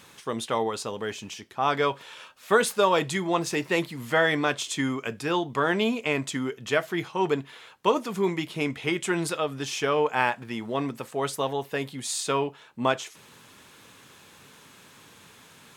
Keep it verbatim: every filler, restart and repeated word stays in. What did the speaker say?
from Star Wars Celebration Chicago. First, though, I do want to say thank you very much to Adil Burney and to Jeffrey Hoban, both of whom became patrons of the show at the One with the Force level. Thank you so much.